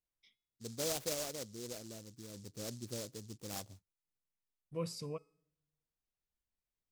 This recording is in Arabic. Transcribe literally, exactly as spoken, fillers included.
بتضيع فيها وقت قد ايه بقى اللعبة دي، او بتقضي فيها وقت قد ايه بتلعبها؟ بص هو